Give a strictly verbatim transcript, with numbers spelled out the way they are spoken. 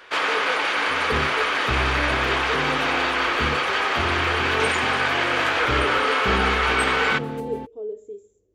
Policies